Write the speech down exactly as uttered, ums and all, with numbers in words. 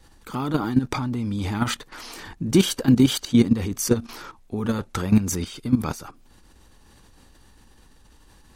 gerade eine Pandemie herrscht, dicht an dicht hier in der Hitze oder drängen sich im Wasser.